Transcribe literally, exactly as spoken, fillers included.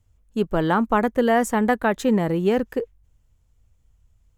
இப்பல்லாம் படத்துல சண்ட காட்சி நெறைய இருக்கு.